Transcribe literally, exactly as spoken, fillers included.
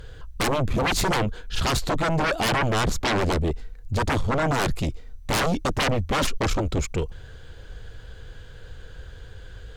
আমি ভেবেছিলাম স্বাস্থ্যকেন্দ্রে আরো নার্স পাওয়া যাবে, যেটা হলো না আর কি, তাই এতে আমি বেশ অসন্তুষ্ট।